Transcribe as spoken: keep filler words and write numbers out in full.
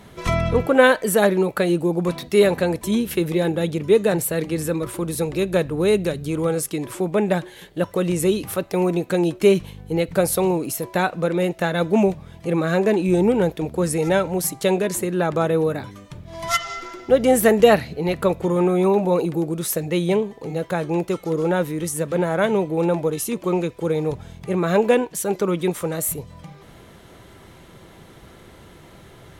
kuna zarino kan yigogo batute yankangti février anda girbe gan sargir zamar fodu zonge gadwega jirwana skin fo banda la kolizai fatten woni kan ite ine kan songo isata barmen taragumo irma hangan yenu nantum ko zena musi cangar sai labare wora no din zandar ine kan corona yon bon igogudu sandayen ine ka ginte coronavirus zabana rano go nan borisi ko nge kureno irma hangan santorojin funasi